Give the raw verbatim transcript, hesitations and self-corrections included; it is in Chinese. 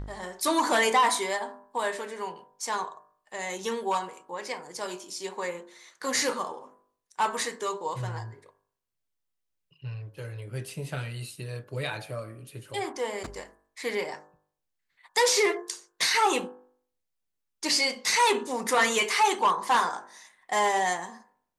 呃综合类大学，或者说这种像呃英国、美国这样的教育体系会更适合我，而不是德国、芬兰那嗯种。嗯，就是你会倾向于一些博雅教育这种。对对对，是这样。但是太就是太不专业、太广泛了。呃，